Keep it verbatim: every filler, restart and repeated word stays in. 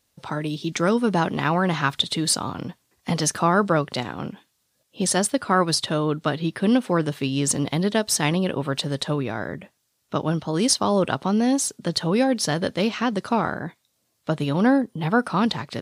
party, he drove about an hour and a half to Tucson, and his car broke down. He says the car was towed, but he couldn't afford the fees and ended up signing it over to the tow yard. But when police followed up on this, the tow yard said that they had the car, but the owner never contacted